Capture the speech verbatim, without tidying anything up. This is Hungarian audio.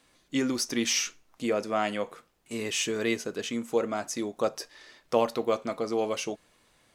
illusztris kiadványok és részletes információkat tartogatnak az olvasók.